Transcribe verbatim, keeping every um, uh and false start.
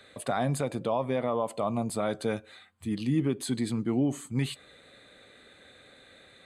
auf der einen Seite da wäre, aber auf der anderen Seite die Liebe zu diesem Beruf nicht